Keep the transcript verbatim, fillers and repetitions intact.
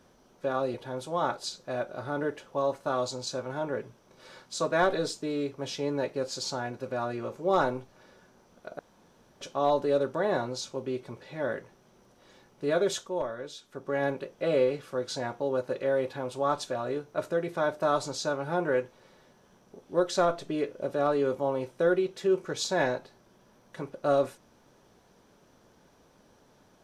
value times watts at one hundred twelve thousand seven hundred. So that is the machine that gets assigned the value of one. All the other brands will be compared. The other scores for brand A, for example, with the area times watts value of thirty-five thousand seven hundred, works out to be a value of only thirty-two percent of